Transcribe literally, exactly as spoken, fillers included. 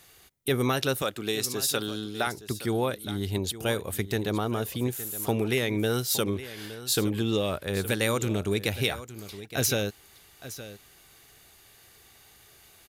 Jeg var meget glad for, at du læste så langt du gjorde i hendes brev, og fik den der meget, meget fine formulering med, som, som lyder, øh, hvad laver du, når du ikke er her? Altså,